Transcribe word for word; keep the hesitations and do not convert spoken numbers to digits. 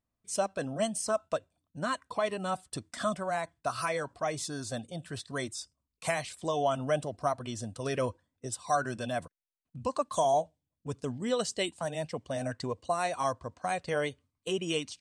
up and rents up, but not quite enough to counteract the higher prices and interest rates. Cash flow on rental properties in Toledo is harder than ever. Book a call with the Real Estate Financial Planner to apply our proprietary eighty-eight